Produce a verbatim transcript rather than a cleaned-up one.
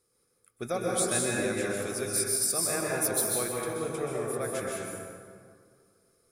With understanding the astrophysics, some animals exploit two internal reflection.